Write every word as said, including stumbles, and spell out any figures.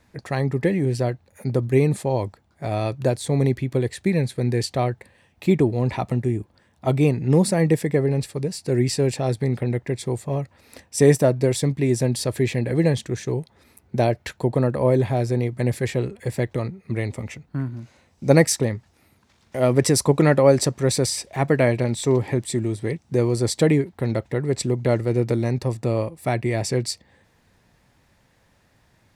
trying to tell you is that the brain fog uh, that so many people experience when they start keto won't happen to you. Again, no scientific evidence for this. The research has been conducted so far says that there simply isn't sufficient evidence to show that coconut oil has any beneficial effect on brain function. Mm-hmm. The next claim, uh, which is coconut oil suppresses appetite and so helps you lose weight. There was a study conducted which looked at whether the length of the fatty acids